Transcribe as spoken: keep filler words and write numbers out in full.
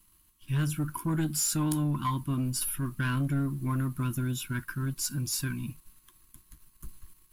He has recorded solo albums for Rounder, Warner Brothers Records, and Sony.